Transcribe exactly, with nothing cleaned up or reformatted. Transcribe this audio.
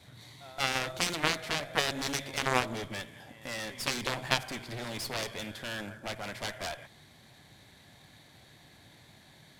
Uh, can the right trackpad mimic analog movement, and so you don't have to continually swipe and turn like on a trackpad?